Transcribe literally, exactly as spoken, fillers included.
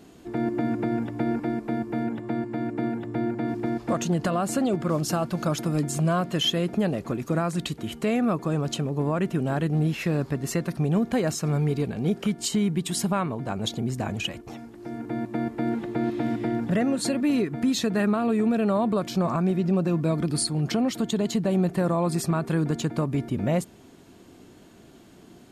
Počinje talasanje u prvom satu, kao što već znate, šetnja nekoliko različitih tema o kojima ćemo govoriti u narednih pedesetak minuta. Ja sam Mirjana Nikić i bit ću sa vama u današnjem izdanju šetnje. Vreme u Srbiji piše da je malo i umereno oblačno, a mi vidimo da je u Beogradu sunčano, što će reći da i meteorolozi smatraju da će to biti mesec